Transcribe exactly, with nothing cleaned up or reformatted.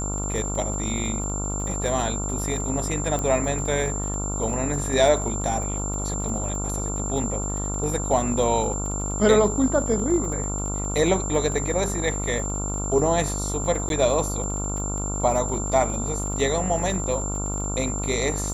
que para ti esté mal, tú, uno siente naturalmente con una necesidad de ocultarlo hasta cierto momento, hasta cierto punto. Entonces cuando... Pero él, lo oculta terrible. Es lo, lo que te quiero decir es que uno es súper cuidadoso para ocultarlo. Entonces llega un momento en que es